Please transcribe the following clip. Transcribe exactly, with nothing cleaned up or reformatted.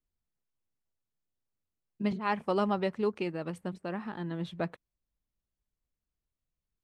مش عارفه والله، ما بياكلوه كده، بس أنا بصراحه انا مش باكله.